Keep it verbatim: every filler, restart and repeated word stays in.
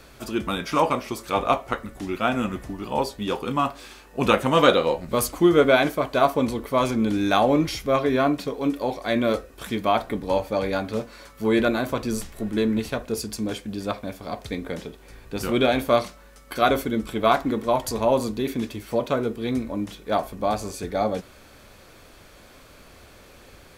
dreht man den Schlauchanschluss gerade ab, packt eine Kugel rein oder eine Kugel raus, wie auch immer. Und dann kann man weiter rauchen. Was cool wäre, wäre einfach davon so quasi eine Lounge-Variante und auch eine Privatgebrauch-Variante, wo ihr dann einfach dieses Problem nicht habt, dass ihr zum Beispiel die Sachen einfach abdrehen könntet. Das ja. würde einfach gerade für den privaten Gebrauch zu Hause definitiv Vorteile bringen und ja, für Bars ist es egal, weil